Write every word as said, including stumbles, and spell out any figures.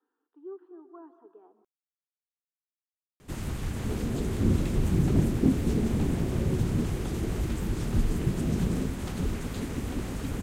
Do you feel worse again?